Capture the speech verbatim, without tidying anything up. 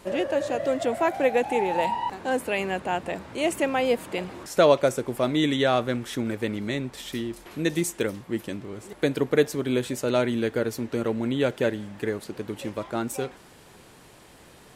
Și atunci îmi fac pregătirile în străinătate. Este mai ieftin. Stau acasă cu familia, avem și un eveniment și ne distrăm weekendul ăsta. Pentru prețurile și salariile care sunt în România, chiar e greu să te duci în vacanță.